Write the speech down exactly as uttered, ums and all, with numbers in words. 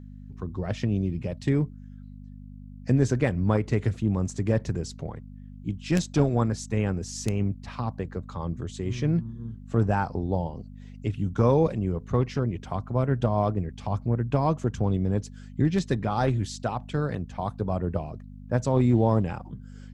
progression you need to get to. And this, again, might take a few months to get to this point. You just don't want to stay on the same topic of conversation mm-hmm. for that long. If you go and you approach her and you talk about her dog and you're talking about her dog for twenty minutes, you're just a guy who stopped her and talked about her dog. That's all you are now.